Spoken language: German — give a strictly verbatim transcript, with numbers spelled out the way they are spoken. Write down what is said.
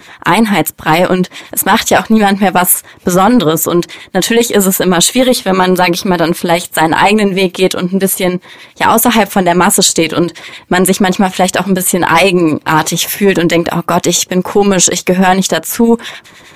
Einheitsbrei und es macht ja auch niemand mehr was Besonderes. Und natürlich ist es immer schwierig, wenn man, sage ich mal, dann vielleicht seinen eigenen Weg geht und ein bisschen ja außerhalb von der Masse steht und man sich manchmal vielleicht auch ein bisschen eigenartig fühlt und denkt, oh Gott, ich bin komisch, ich gehöre nicht dazu.